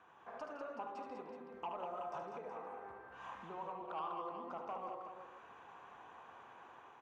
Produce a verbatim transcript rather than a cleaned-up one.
എത്ര മധ്യത്തിലും അവർ ധനികരാണ്. ലോകം കാണുന്നതും കർത്താവ്